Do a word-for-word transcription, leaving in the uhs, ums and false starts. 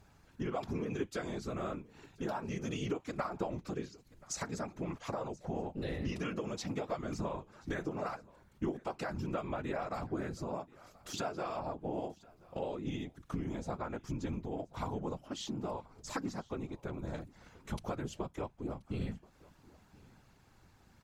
일반 국민들 입장에서는 야 니들이 이렇게 나한테 엉터리 사기 상품을 팔아놓고 네. 니들 돈은 챙겨가면서 내 돈은 안, 요것밖에 안 준단 말이야 라고 해서 투자자하고 어, 이 금융회사 간의 분쟁도 과거보다 훨씬 더 사기 사건이기 때문에 격화될 수밖에 없고요. 예.